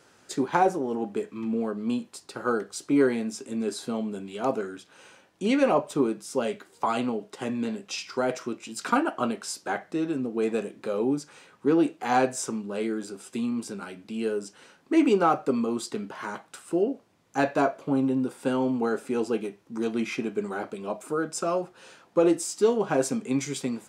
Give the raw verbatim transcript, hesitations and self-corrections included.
who has a little bit more meat to her experience in this film than the others, even up to its like final ten minute stretch, which is kind of unexpected in the way that it goes, really adds some layers of themes and ideas. Maybe not the most impactful at that point in the film where it feels like it really should have been wrapping up for itself, but it still has some interesting